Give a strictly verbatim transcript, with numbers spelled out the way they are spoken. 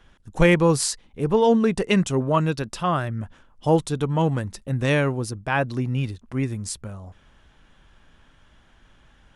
The Quabos, able only to enter one at a time, halted a moment, and there was a badly needed breathing spell.